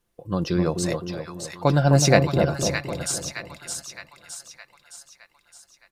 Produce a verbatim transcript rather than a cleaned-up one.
の重要性、こんな話ができればと思います。